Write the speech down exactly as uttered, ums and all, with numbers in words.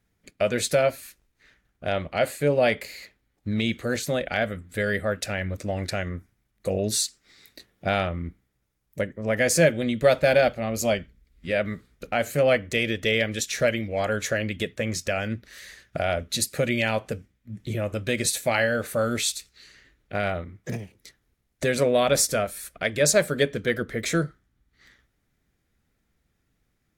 other stuff. Um, I feel like me personally, I have a very hard time with long-time goals. Um, like, like I said, when you brought that up and I was like, yeah, I feel like day to day, I'm just treading water, trying to get things done. Uh, just putting out the, you know, the biggest fire first. Um, there's a lot of stuff. I guess I forget the bigger picture.